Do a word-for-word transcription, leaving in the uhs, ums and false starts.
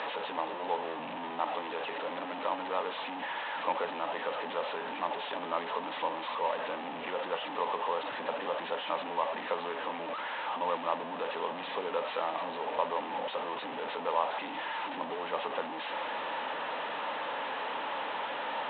V podstate mám úlohu naplniť aj tieto environmentálne záväzky. Konkrétne napríklad, keď zase mám to stiahnuť na východné Slovensko, aj ten privatizačný protokol, respektíve tá privatizačná zmluva prikazuje k tomu novému nadobúdateľovi vysporiadať sa s odpadom obsahujúcim bé cé bé látky. No bohužiaľ sa tak myslí.